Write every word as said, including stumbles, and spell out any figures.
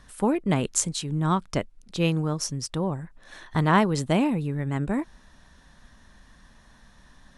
fortnight since you knocked at Jane Wilson's door, and I was there, you remember?"